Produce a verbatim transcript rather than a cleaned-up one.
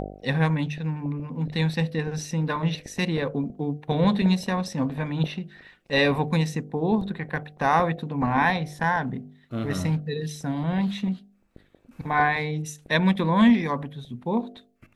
Eu realmente não, não tenho certeza assim de onde que seria o, o ponto inicial, assim, obviamente é, eu vou conhecer Porto, que é a capital e tudo mais, sabe? Vai ser Aham. interessante, mas é muito longe Óbidos do Porto?